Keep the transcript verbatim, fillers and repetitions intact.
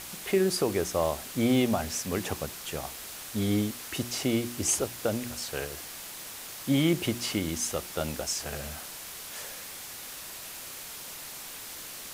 필 속에서 이 말씀을 적었죠. 이 빛이 있었던 것을, 이 빛이 있었던 것을.